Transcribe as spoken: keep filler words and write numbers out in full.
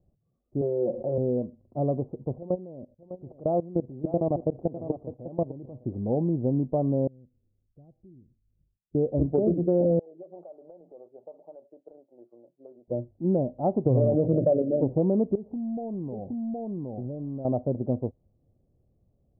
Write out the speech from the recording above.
Και, ε, αλλά το, το θέμα είναι, τους κράζουν επειδή δεν αναφέρθηκαν στο θέμα, δεν είπαν συγγνώμη, δεν είπαν ε, κάτι. Και υποτίθεται νιώθουν καλυμμένοι κιόλας για αυτά που είχαν πει πριν κλείσουν, λογικά. Ναι, άκου τώρα. Το θέμα είναι ότι όχι μόνο, όχι μόνο δεν αναφέρθηκαν στο